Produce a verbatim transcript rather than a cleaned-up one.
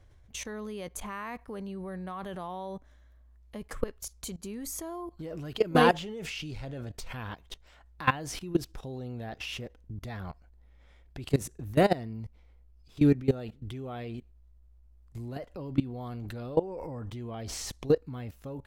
prematurely attack when you were not at all equipped to do so. Yeah, like imagine like, if she had have attacked as he was pulling that ship down, because then he would be like, do I let Obi-Wan go or do I split my focus